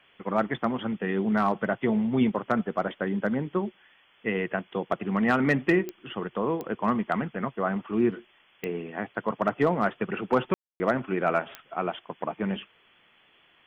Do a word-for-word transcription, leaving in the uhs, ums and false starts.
Recordar que estamos ante una operación muy importante para este ayuntamiento, eh, tanto patrimonialmente, sobre todo económicamente, ¿no? Que va a influir eh, a esta corporación, a este presupuesto, que va a influir a las, a las corporaciones